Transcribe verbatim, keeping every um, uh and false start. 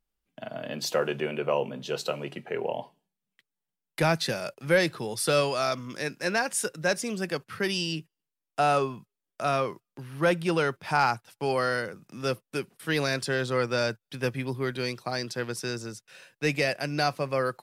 uh, and started doing development just on Leaky Paywall. Gotcha. Very cool. So, um, and, and that's, that seems like a pretty, uh, uh, regular path for the, the freelancers or the, the people who are doing client services is they get enough of a